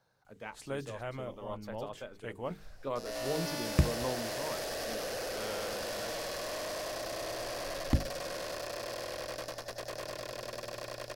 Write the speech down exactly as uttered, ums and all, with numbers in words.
adapt. Sledgehammer on mulch. Take one. Guy that's wanted him for a long time. You know,